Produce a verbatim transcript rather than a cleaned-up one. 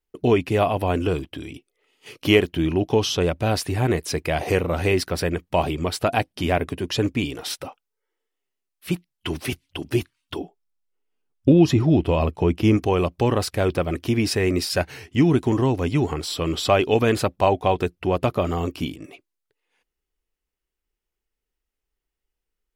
Oikea avain löytyi. Kiertyi lukossa ja päästi hänet sekä herra Heiskasen pahimmasta äkkijärkytyksen piinasta. Vittu, vittu, vittu. Uusi huuto alkoi kimpoilla porraskäytävän kiviseinissä juuri kun rouva Johansson sai ovensa paukautettua takanaan kiinni.